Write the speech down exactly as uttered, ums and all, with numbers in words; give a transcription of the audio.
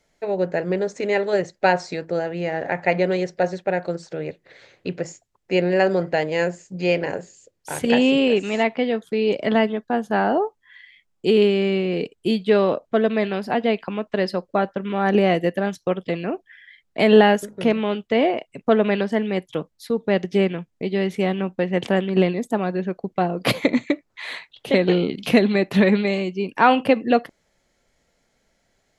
Bogotá al menos tiene algo de espacio todavía. Acá ya no hay espacios para construir. Y pues tienen las montañas llenas a Sí, casitas. mira que yo fui el año pasado eh, y yo, por lo menos allá hay como tres o cuatro modalidades de transporte, ¿no? En las que Ujú. monté, por lo menos el metro, súper lleno. Y yo decía, no, pues el Transmilenio está más desocupado que, que el, que el metro de Medellín. Aunque lo